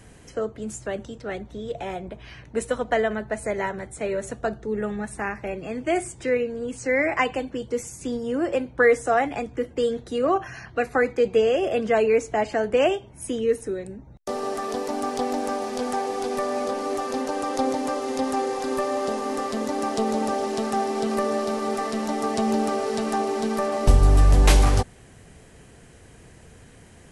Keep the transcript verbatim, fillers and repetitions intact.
Philippines twenty twenty, and gusto ko pala magpasalamat sa iyo sa pagtulong mo sa akin in this journey, sir. I can't wait to see you in person and to thank you. But for today, enjoy your special day. See you soon.